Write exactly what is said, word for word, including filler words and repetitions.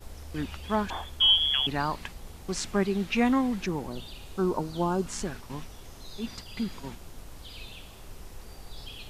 Luke thrust it out, was spreading general joy through a wide circle of eight people.